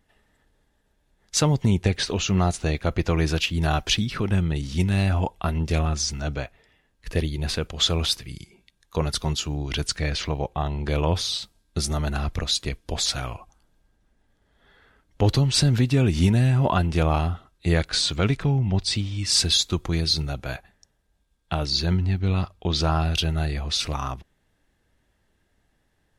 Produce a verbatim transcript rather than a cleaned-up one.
Samotný text osmnácté kapitoly začíná příchodem jiného anděla z nebe, který nese poselství. Koneckonců řecké slovo angelos znamená prostě posel. Potom jsem viděl jiného anděla, jak s velikou mocí sestupuje z nebe, a země byla ozářena jeho slávou.